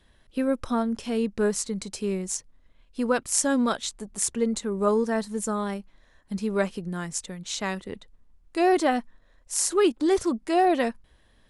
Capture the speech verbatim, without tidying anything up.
Hereupon Kay burst into tears. He wept so much that the splinter rolled out of his eye, and he recognized her and shouted, "Gerda! Sweet little Gerda!"